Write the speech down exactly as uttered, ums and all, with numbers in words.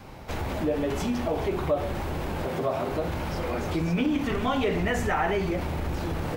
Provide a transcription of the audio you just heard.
لما تزيد او تكبر كميه الميه اللي نازله عليا